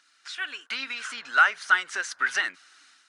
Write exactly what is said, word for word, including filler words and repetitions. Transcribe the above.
Truly. T V C Life Sciences presents